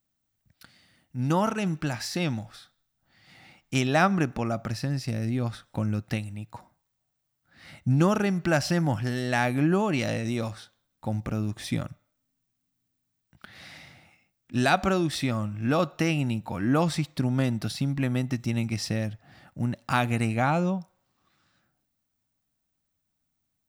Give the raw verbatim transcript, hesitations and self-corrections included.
No reemplacemos el hambre por la presencia de Dios con lo técnico. No reemplacemos la gloria de Dios con producción. La producción, lo técnico, los instrumentos simplemente tienen que ser un agregado